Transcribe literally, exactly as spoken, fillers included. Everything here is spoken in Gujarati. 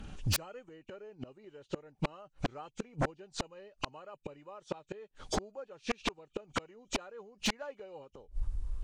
જ્યારે વેટરે નવી રેસ્ટોરન્ટમાં રાત્રિ ભોજન સમયે અમારા પરિવાર સાથે ખૂબ જ અશિષ્ટ વર્તન કર્યું ત્યારે હું ચીડાઈ ગયો હતો.